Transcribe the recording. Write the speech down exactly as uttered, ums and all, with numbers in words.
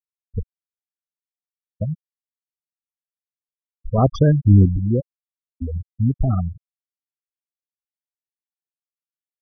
Płacze, nie bije, nie pali.